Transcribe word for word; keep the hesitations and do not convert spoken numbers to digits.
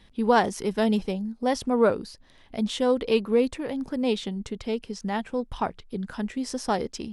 He was, if anything, less morose, and showed a greater inclination to take his natural part in country society.